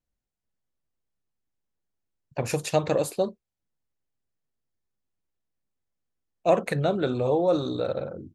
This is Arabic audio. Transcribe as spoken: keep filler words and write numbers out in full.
انت ما شفتش هانتر اصلا؟ ارك النمل اللي هو ال-